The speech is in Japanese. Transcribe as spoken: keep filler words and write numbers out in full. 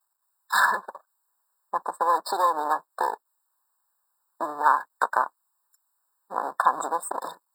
なんかすごい綺麗になっていいなとかいう感じですね。